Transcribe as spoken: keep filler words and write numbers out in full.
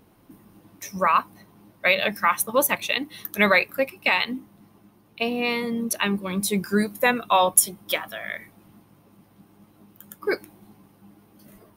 drop right across the whole section. I'm going to right click again, and I'm going to group them all together. Group.